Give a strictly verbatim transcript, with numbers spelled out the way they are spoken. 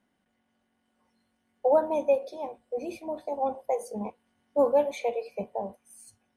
Wamma dagi, di tmurt iɣunfa zzman, tugar ucerrig tafawet.